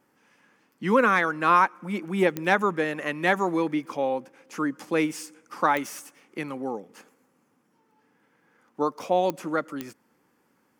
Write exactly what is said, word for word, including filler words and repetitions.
You and I are not, we, we have never been and never will be called to replace Christ in the world. We're called to represent